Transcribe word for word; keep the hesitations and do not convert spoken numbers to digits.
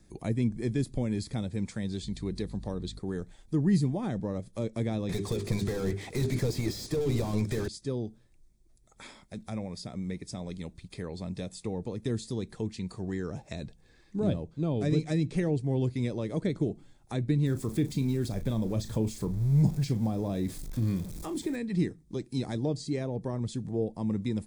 I think at this point is kind of him transitioning to a different part of his career. The reason why I brought up a, a guy like Cliff Kingsbury is because he is still young. There is still, I, I don't want to sound, make it sound like, you know, Pete Carroll's on death's door, but like there's still a coaching career ahead. Right. You know? No, I think I think Carroll's more looking at like, okay, cool. I've been here for fifteen years. I've been on the West Coast for much of my life. Mm-hmm. I'm just going to end it here. Like, you know, I love Seattle. I brought him a Super Bowl. I'm going to be in the